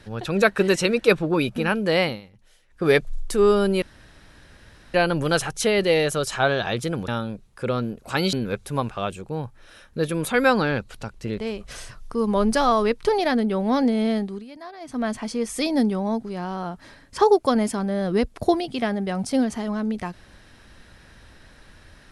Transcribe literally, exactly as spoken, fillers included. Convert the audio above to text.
뭐 정작 근데 재밌게 보고 있긴 한데 그 웹툰이라는 문화 자체에 대해서 잘 알지는 못. 그냥 그런 관심 웹툰만 봐가지고. 근데 좀 설명을 부탁드릴게요. 네, 그 먼저 웹툰이라는 용어는 우리나라에서만 사실 쓰이는 용어고요. 서구권에서는 웹코믹이라는 명칭을 사용합니다.